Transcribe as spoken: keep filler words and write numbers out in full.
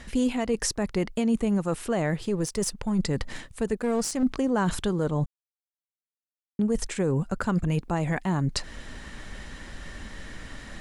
If he had expected anything of a flare, he was disappointed, for the girl simply laughed a little and withdrew, accompanied by her aunt.